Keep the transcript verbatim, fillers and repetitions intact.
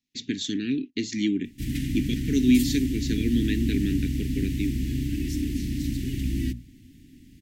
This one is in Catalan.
És personal, és lliure i pot produir-se en qualsevol moment del mandat corporatiu.